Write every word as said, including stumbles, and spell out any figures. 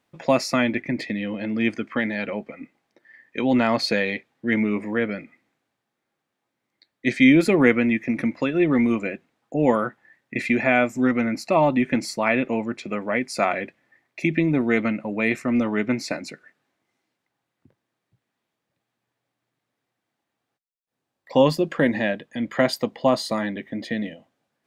plus sign to continue and leave the printhead open. It will now say Remove Ribbon. If you use a ribbon, you can completely remove it, or if you have ribbon installed, you can slide it over to the right side, keeping the ribbon away from the ribbon sensor. Close the printhead and press the plus sign to continue.